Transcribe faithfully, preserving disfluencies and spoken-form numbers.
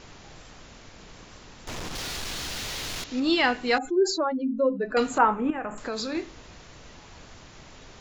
Нет, я слышу анекдот до конца. Мне расскажи.